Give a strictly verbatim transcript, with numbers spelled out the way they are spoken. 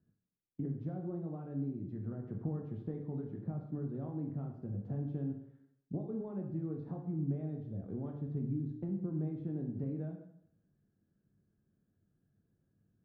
You're juggling a lot of needs. Your direct reports, your stakeholders, your customers, they all need constant attention. What we want to do is help you manage that. We want you to use information and data